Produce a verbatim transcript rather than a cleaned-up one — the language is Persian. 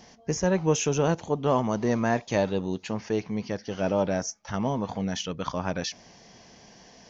پسرک با شجاعت خود را آماده مرگ کرده بود، چون فکر میکرد که قرار است تمام خونش را به خواهرش